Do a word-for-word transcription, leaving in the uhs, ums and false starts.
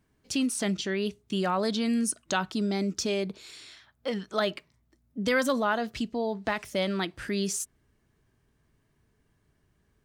fifteenth century, theologians documented, like, there was a lot of people back then, like priests,